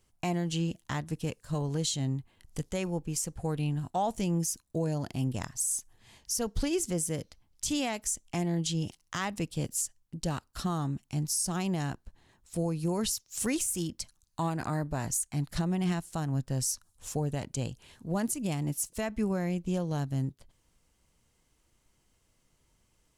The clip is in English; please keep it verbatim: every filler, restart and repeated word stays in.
Energy Advocate Coalition that they will be supporting all things oil and gas. So please visit T X energy advocates dot com and sign up for your free seat on our bus and come and have fun with us for that day. Once again, it's February the eleventh.